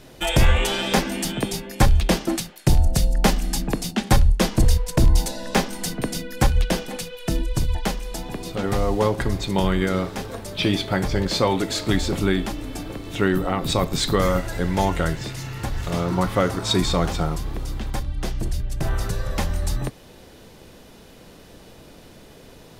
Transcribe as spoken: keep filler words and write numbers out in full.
So uh, welcome to my uh, cheese painting sold exclusively through Outside the Square in Margate, uh, my favourite seaside town.